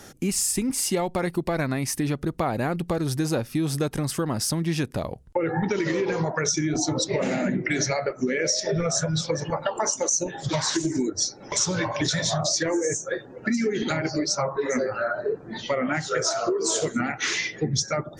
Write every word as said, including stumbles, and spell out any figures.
essencial para que o Paraná esteja preparado para os desafios da transformação digital. Olha, com muita alegria, né, uma parceria estamos com a empresa A W S, onde nós estamos fazendo uma capacitação dos nossos servidores. A ação da inteligência artificial é prioritária para o Estado do Paraná. O Paraná quer se posicionar como Estado